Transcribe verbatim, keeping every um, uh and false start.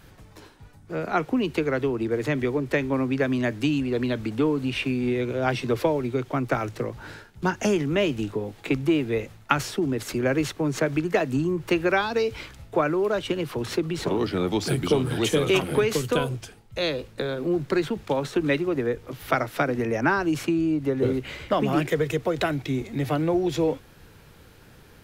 Eh, alcuni integratori, per esempio, contengono vitamina D, vitamina B dodici, acido folico e quant'altro, ma è il medico che deve assumersi la responsabilità di integrare qualora ce ne fosse bisogno. Qualora ce ne fosse bisogno, questo è, e questo è eh, un presupposto. Il medico deve far fare delle analisi, delle... no, Quindi... ma anche perché poi tanti ne fanno uso